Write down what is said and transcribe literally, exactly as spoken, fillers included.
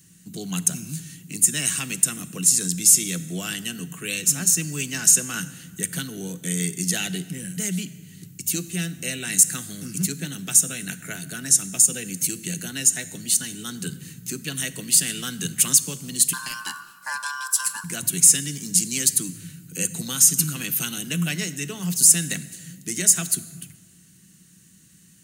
simple matter. In today, how many times politicians be say, "Yeah, boy, and you know, create." I same way, yeah, sema, you can wo a jade. There be Ethiopian Airlines come home. Ethiopian ambassador in Accra, Ghana's ambassador in Ethiopia, Ghana's High Commissioner in London, Ethiopian High Commissioner in London, Transport Ministry. Gatwick sending engineers to uh, Kumasi to come and find out. And they don't have to send them; they just have to